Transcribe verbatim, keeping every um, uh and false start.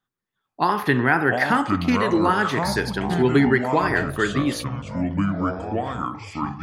Often rather Often complicated rather logic complicated systems will be required for these. Will be required for